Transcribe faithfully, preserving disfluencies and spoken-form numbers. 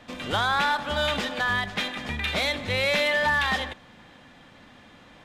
Love bloomed at night and daylight.